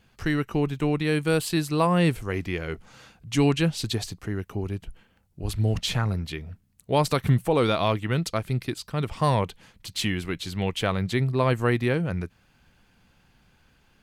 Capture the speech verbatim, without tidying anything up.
pre-recorded audio versus live radio. Georgia suggested pre-recorded was more challenging. Whilst I can follow that argument, I think it's kind of hard to choose which is more challenging, live radio and the